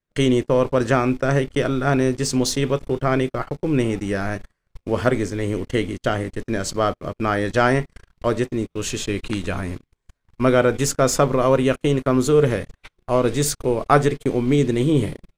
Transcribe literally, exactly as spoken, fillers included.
यकीनी तौर पर जानता है कि अल्लाह ने जिस मुसीबत को उठाने का हुक्म नहीं दिया है वो हरगिज़ नहीं उठेगी, चाहे जितने असबाब अपनाए जाएं और जितनी कोशिशें की जाएं। मगर जिसका सब्र और यकीन कमज़ोर है और जिसको अज्र की उम्मीद नहीं है,